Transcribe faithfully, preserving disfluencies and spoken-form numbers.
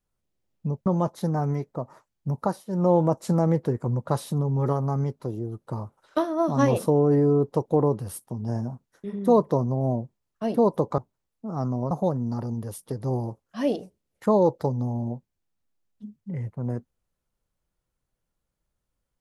むの街並みか、昔の街並みというか、昔の村並みというか、ああ、あの、はい。そういうところですとね、京うん。都の、はい。京都か、あの、の方になるんですけど、はい。京都の、えっとね、